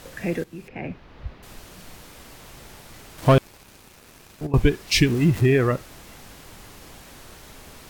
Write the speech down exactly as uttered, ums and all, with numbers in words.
dot co dot U K. Hi, all a bit chilly here at